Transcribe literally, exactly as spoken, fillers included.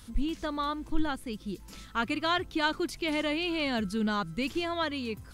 भी तमाम खुलासे किए। आखिरकार क्या कुछ कह रहे हैं अर्जुन, आप देखिए हमारे ये